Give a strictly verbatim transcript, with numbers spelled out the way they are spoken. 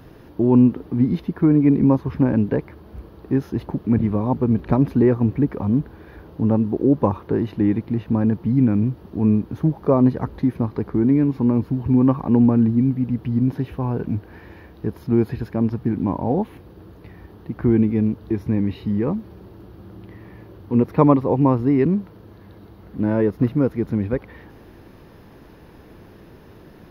Und wie ich die Königin immer so schnell entdecke, ist, ich gucke mir die Wabe mit ganz leerem Blick an und dann beobachte ich lediglich meine Bienen und suche gar nicht aktiv nach der Königin, sondern suche nur nach Anomalien, wie die Bienen sich verhalten. Jetzt löse ich das ganze Bild mal auf. Die Königin ist nämlich hier. Und jetzt kann man das auch mal sehen. Naja, jetzt nicht mehr, jetzt geht es nämlich weg.